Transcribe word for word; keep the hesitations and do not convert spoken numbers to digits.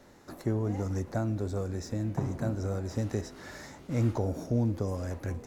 donde tantos adolescentes y tantas adolescentes en conjunto eh, practican.